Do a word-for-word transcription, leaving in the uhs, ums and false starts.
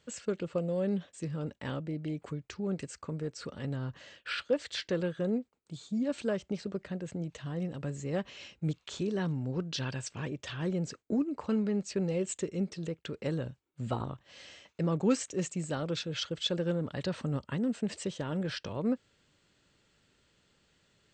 Das Viertel vor neun. Sie hören R B B Kultur und jetzt kommen wir zu einer Schriftstellerin, die hier vielleicht nicht so bekannt ist in Italien, aber sehr. Michela Murgia, das war Italiens unkonventionellste Intellektuelle. War. Im August ist die sardische Schriftstellerin im Alter von nur einundfünfzig Jahren gestorben.